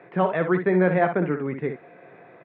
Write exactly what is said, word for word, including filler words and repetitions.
tell everything that happened, or do we take